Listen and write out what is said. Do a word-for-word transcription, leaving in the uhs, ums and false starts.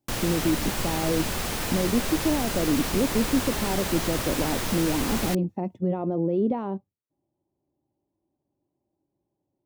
opportunity to say, no, this is how I got into it. This is the part of the job that lights me up. And in fact, when I'm a leader,